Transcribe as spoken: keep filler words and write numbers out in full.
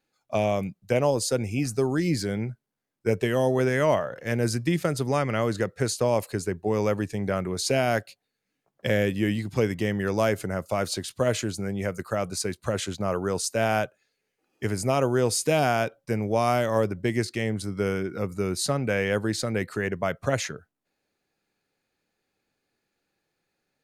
um, then all of a sudden he's the reason that they are where they are. And as a defensive lineman, I always got pissed off because they boil everything down to a sack. And you know, you can play the game of your life and have five, six pressures, and then you have the crowd that says pressure is not a real stat. If it's not a real stat, then why are the biggest games of the of the Sunday every Sunday created by pressure?